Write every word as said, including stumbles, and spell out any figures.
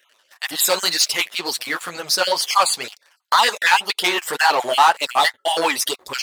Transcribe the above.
If you suddenly just take people's gear from themselves, trust me, I've advocated for that a lot, and I always get pushback.